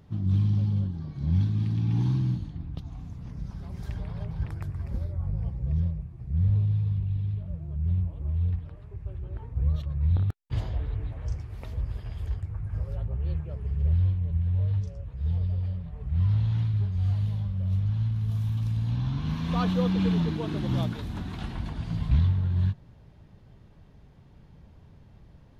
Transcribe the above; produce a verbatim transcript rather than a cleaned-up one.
Środku, żeby się płotą obracać.